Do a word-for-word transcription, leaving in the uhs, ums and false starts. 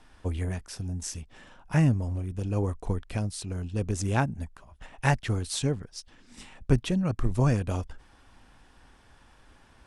Oh, Your Excellency, I am only the lower court councillor Lebeziatnikov, at your service. But General Pervoyedov